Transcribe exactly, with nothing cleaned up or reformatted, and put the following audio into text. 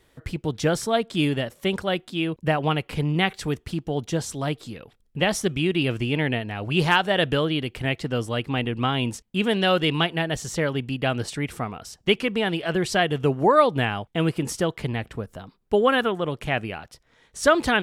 People just like you, that think like you, that want to connect with people just like you. That's the beauty of the internet now. We have that ability to connect to those like-minded minds, even though they might not necessarily be down the street from us. They could be on the other side of the world now, and we can still connect with them. But one other little caveat. Sometimes